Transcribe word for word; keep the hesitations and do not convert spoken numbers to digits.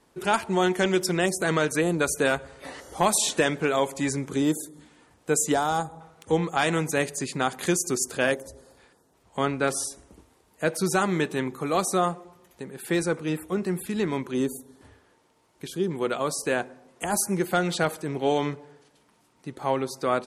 betrachten wollen, können wir zunächst einmal sehen, dass der Poststempel auf diesem Brief das Jahr um einundsechzig nach Christus trägt und dass er zusammen mit dem Kolosser, dem Epheserbrief und dem Philemonbrief geschrieben wurde aus der ersten Gefangenschaft in Rom, die Paulus dort